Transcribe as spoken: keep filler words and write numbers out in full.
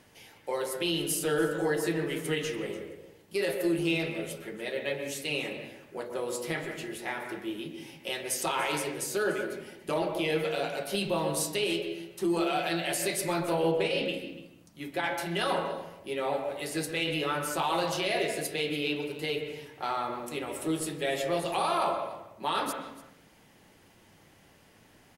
Or it's being served, or it's in a refrigerator. Get a food handler's permit and understand what those temperatures have to be and the size and the servings. Don't give a, a T-bone steak to a, a six-month-old baby. You've got to know, you know, is this baby on solids yet? Is this baby able to take, um, you know, fruits and vegetables? Oh, mom's